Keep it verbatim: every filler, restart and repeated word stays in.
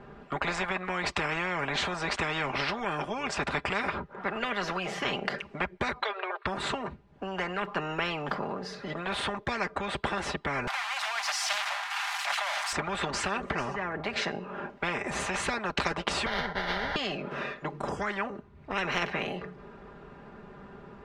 Donc les événements extérieurs et les choses extérieures jouent un rôle, c'est très clair. But not as we think. Mais pas comme nous le pensons. They're not the main cause. Ils ne sont pas la cause principale. Ces mots sont simples, mais c'est ça notre addiction. Nous croyons I'm happy.